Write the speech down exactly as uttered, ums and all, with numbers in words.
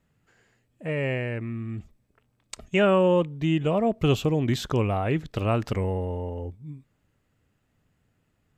E, io di loro ho preso solo un disco live, tra l'altro